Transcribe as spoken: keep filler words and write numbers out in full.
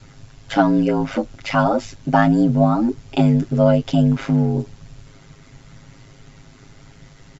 Chong Yo-fook Charles, Bani Wang, and Loy Keng Foo.